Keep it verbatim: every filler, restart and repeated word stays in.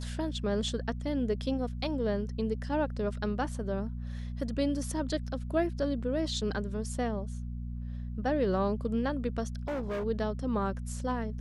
that Frenchmen should attend the King of England in the character of ambassador had been the subject of grave deliberation at Versailles. Very long could not be passed over without a marked slide.